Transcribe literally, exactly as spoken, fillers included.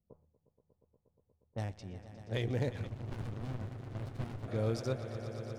Back to you. Amen. Goes the